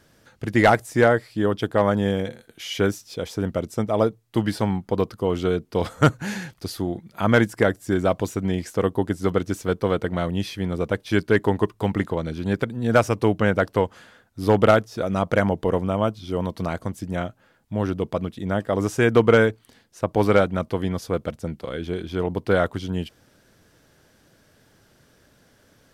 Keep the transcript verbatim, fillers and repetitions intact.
Pri tých akciách je očakávanie šesť až sedem percent, ale tu by som podotkol, že to, to sú americké akcie za posledných sto rokov, keď si zoberte svetové, tak majú nižší výnos a tak, čiže to je komplikované, že nedá sa to úplne takto zobrať a napriamo porovnávať, že ono to na konci dňa môže dopadnúť inak, ale zase je dobré sa pozerať na to výnosové percento, že, že, lebo to je akože niečo.